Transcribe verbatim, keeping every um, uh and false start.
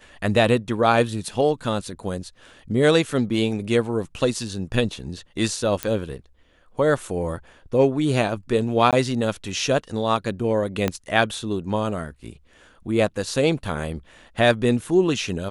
and that it derives its whole consequence merely from being the giver of places and pensions, is self-evident. Wherefore, though we have been wise enough to shut and lock a door against absolute monarchy, we at the same time have been foolish enough